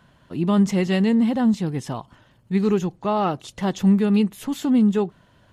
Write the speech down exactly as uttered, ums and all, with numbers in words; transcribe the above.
이번 제재는 해당 지역에서 위구르족과 기타 종교 및 소수민족